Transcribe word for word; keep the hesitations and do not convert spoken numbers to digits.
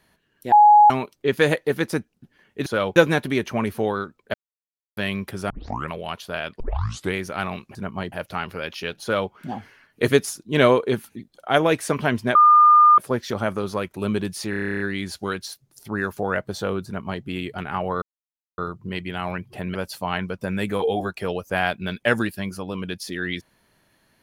Yeah. Don't, if it if it's a it, so it doesn't have to be a twenty-four thing because I'm gonna watch that days. I don't I might have time for that shit. So no. if it's you know if I like sometimes Netflix, you'll have those like limited series where it's three or four episodes and it might be an hour or maybe an hour and ten minutes. That's fine. But then they go overkill with that, and then everything's a limited series.